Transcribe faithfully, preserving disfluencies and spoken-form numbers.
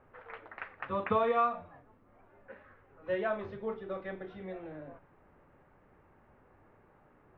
Do doja dhe jam i sigurt që do kem pëlqimin